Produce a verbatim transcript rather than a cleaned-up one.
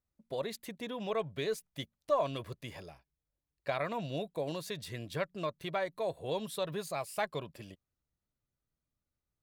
ପରିସ୍ଥିତିରୁ ମୋର ବେଶ୍ ତିକ୍ତ ଅନୁଭୂତି ହେଲା, କାରଣ ମୁଁ କୌଣସି ଝିଞ୍ଝଟ ନଥିବା ଏକ ହୋମ୍ ସର୍ଭିସ୍ ଆଶା କରୁଥିଲି।